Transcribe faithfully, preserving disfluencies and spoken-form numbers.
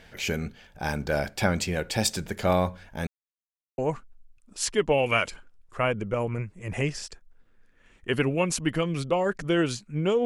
and uh, Tarantino tested the car and... "Oh, skip all that," cried the bellman in haste. "If it once becomes dark, there's no